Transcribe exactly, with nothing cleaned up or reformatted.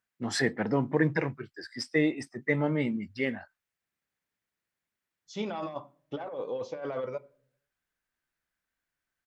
No sé, perdón por interrumpirte, es que este, este tema me, me llena. Sí, no, no, claro, o sea, la verdad,